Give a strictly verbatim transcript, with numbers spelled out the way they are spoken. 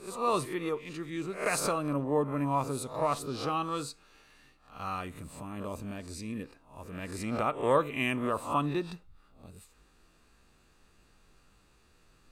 as well as video interviews with best-selling and award-winning authors across the genres. Uh, you can find Author Magazine at author magazine dot org, and we are funded by the